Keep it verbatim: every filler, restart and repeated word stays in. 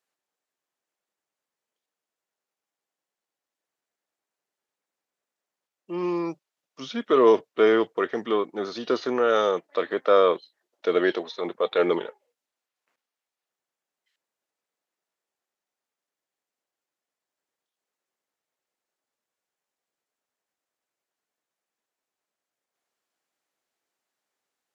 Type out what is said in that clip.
Mm, pues sí, pero te digo, por ejemplo, necesitas una tarjeta de débito justamente para tener nómina.